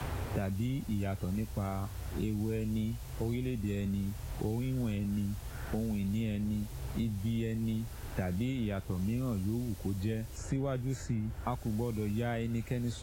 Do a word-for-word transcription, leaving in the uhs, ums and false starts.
tàbí ìyàtọ̀ nípa ewu ẹni, orílẹ̀-èdè ẹni, oríwọ̀n ẹni, ohun ìní ẹni, ibi ẹni tàbí ìyàtọ̀ mìíràn yòówù kó jẹ́. Síwájú sí i, a kò gbọdọ̀ ya ẹnikẹ́ni